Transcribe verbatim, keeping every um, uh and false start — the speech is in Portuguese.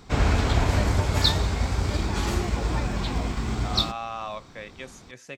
Ah, ok. Esse, esse é